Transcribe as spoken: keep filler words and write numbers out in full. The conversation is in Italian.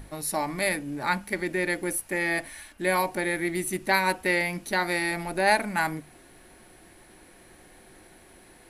Non so, a me anche vedere queste le opere rivisitate in chiave moderna.